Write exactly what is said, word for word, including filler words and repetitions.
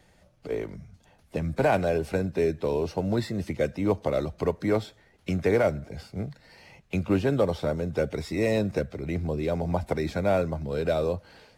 eh, temprana del Frente de Todos son muy significativos para los propios integrantes, ¿sí? Incluyendo no solamente al presidente, al peronismo, digamos, más tradicional, más moderado,